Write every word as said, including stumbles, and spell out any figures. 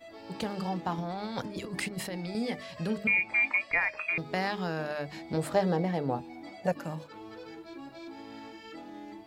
Aucun grand-parent, ni aucune famille. Donc, mon père, euh, mon frère, ma mère et moi. D'accord.